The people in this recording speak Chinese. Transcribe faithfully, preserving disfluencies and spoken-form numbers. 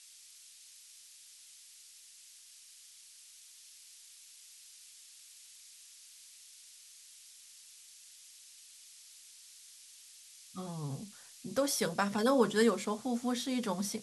嗯，都行吧，反正我觉得有时候护肤是一种心